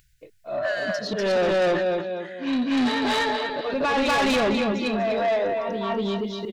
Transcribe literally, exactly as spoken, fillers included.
呃，就是我对巴黎有印象，因为巴黎就是